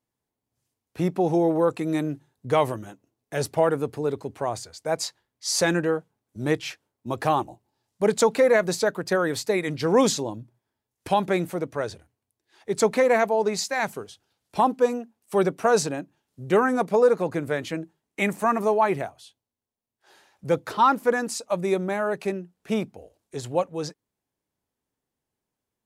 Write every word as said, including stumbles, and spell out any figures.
people who are working in government as part of the political process. That's Senator Mitch McConnell. But it's okay to have the Secretary of State in Jerusalem pumping for the president. It's okay to have all these staffers pumping for the president during a political convention in front of the White House. The confidence of the American people is what was